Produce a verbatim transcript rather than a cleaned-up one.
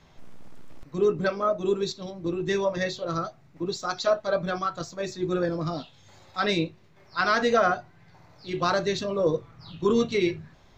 గురుర్బ్రహ్మ గురుర్విష్ణు గురుర్దేవో మహేశ్వర గురు సాక్షాత్ పరబ్రహ్మ తస్మై శ్రీ గురువే నమః అని అనాదిగా ఈ భారతదేశంలో గురువుకి